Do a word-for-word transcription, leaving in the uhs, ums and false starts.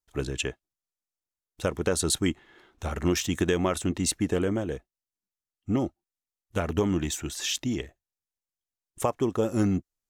doisprezece. S-ar putea să spui, dar nu știi cât de mari sunt ispitele mele? Nu, dar Domnul Iisus știe. Faptul că în